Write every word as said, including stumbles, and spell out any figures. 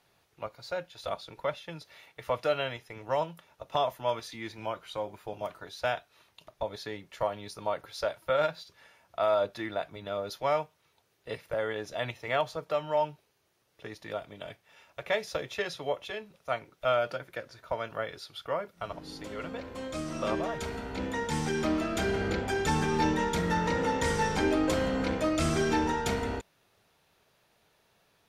like I said, just ask some questions. If I've done anything wrong, apart from obviously using Microsol before Microset, obviously try and use the Microset first. Uh, do let me know as well. If there is anything else I've done wrong, please do let me know. Okay, so cheers for watching. Thank, uh, don't forget to comment, rate, and subscribe, and I'll see you in a bit. Bye bye.